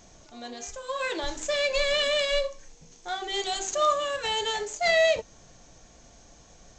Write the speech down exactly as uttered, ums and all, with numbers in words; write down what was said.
I'm in a store and I'm singing. I'm in a store and I'm singing.